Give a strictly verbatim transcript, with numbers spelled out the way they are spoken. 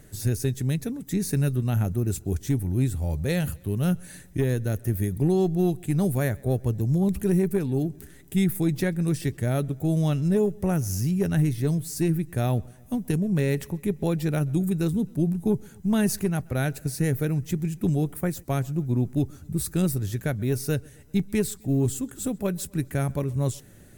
recentemente a notícia, né, do narrador esportivo Luiz Roberto, né, é, da T V Globo, que não vai à Copa do Mundo, porque ele revelou que foi diagnosticado com uma neoplasia na região cervical. É um termo médico que pode gerar dúvidas no público, mas que na prática se refere a um tipo de tumor que faz parte do grupo dos cânceres de cabeça e pescoço. O que o senhor pode explicar para os nossos